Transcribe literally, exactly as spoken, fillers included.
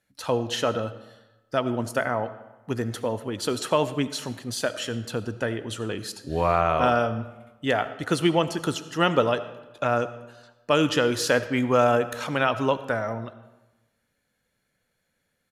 told Shudder that we wanted it out within twelve weeks. So it was twelve weeks from conception to the day it was released. Wow. Um, yeah, because we wanted, because remember, like uh, Bojo said we were coming out of lockdown